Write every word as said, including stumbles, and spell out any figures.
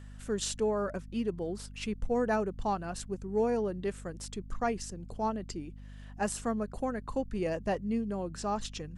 For store of eatables she poured out upon us with royal indifference to price and quantity, as from a cornucopia that knew no exhaustion.